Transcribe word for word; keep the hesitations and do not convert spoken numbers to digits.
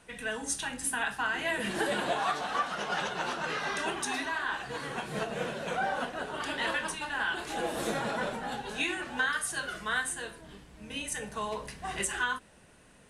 Your grill's trying to start a fire. Don't do that. Don't ever do that. Your massive, massive, amazing cock is half